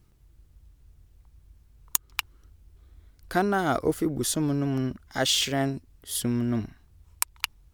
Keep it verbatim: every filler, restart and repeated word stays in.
Kan a ofi bosom no mu ahyerɛn sum no mu.